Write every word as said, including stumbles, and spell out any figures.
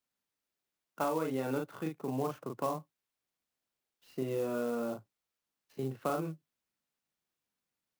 Ah ouais, il y a un autre truc que moi je peux pas, c'est, heu, c'est une femme